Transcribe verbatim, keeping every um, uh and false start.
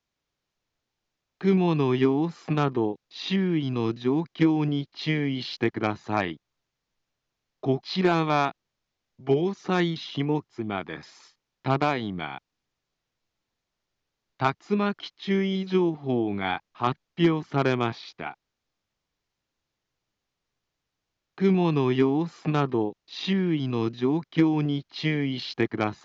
雲の様子など周囲の状況に注意してください。こちらは防災下妻です。ただいま竜巻注意情報が発表されました。雲の様子など周囲の状況に注意してください。